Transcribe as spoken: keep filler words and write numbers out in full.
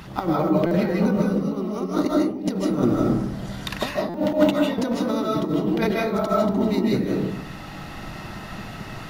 Agora, pega comida.